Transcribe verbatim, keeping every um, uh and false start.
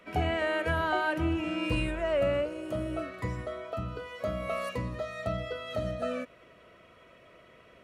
cannot erase.